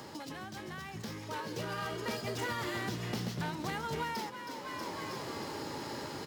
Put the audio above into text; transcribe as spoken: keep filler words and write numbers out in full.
Another night while you're making time, I'm well aware.